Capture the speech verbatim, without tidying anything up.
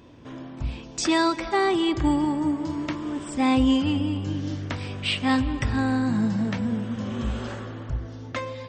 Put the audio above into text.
就可以不在意伤口。